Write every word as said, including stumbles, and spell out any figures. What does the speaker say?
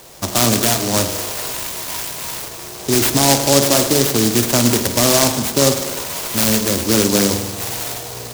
I finally got one. These small parts like this where you're just trying to get the burr off and stuff, man, it does really well.